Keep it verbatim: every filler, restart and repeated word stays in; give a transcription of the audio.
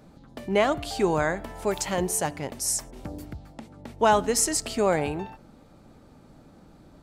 Now cure for ten seconds. While this is curing,